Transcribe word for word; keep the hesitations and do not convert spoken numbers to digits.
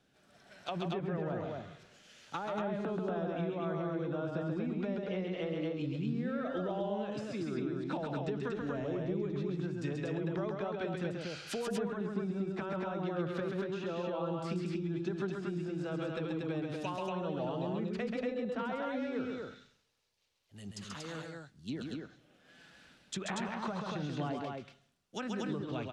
of a different way. I am so glad that you are here with us, and we've been in a year-long series called A Different Way, Do What Jesus Did, that we broke up into four different seasons, kind of like your favorite show on T V. There's different seasons of it that we've been following along, and we've taken an entire year, an entire year, to ask questions like, what does it look like